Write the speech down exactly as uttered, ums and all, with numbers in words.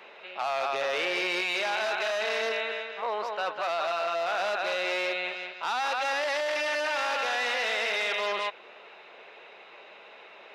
आ गए आ गए मुस्तफा आ गए आ गए